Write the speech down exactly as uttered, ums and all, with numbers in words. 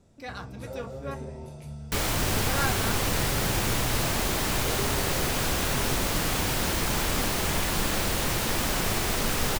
แกอาจจะไม่เจอเพื่อนก็ได้นะ